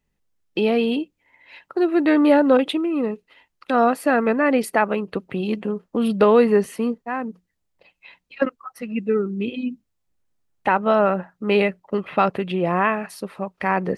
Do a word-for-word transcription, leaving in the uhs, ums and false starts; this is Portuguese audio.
E aí, quando eu fui dormir à noite, menina, nossa, meu nariz estava entupido, os dois assim, sabe? E eu não consegui dormir, tava meio com falta de ar, sufocada